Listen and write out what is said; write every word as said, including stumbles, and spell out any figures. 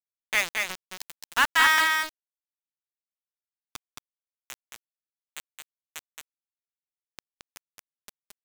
拜拜。